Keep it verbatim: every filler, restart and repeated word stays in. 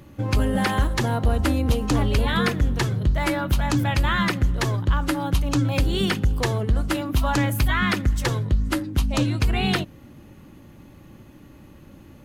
Hola, my body make Alejandro, tell your friend Fernando, I'm not in Mexico, looking for a Sancho. Hey, you green?